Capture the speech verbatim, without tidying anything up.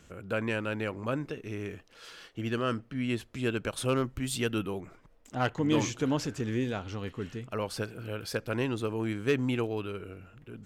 d'année en année augmente et évidemment plus, plus il y a de personnes, plus il y a de dons. À combien Donc, justement s'est élevé l'argent récolté ? Alors cette, cette année nous avons eu vingt mille euros de, de,